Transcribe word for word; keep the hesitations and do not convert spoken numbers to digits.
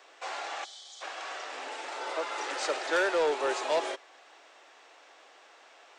And some turnovers off